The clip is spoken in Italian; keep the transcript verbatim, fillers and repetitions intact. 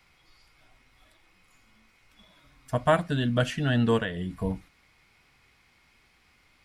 Fa parte del bacino endoreico.